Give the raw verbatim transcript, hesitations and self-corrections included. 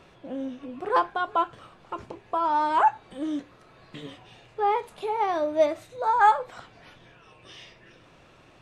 Let's kill this love.